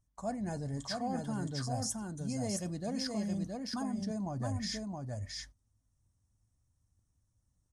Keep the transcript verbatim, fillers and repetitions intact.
کاری نداره، چهار تا اندازه است، یه دقیقه بیدارش کنیم، منم جای مادرش.